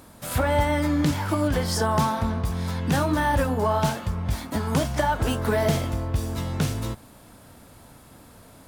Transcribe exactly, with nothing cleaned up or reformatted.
Friend who lives on, no matter what, and without regret.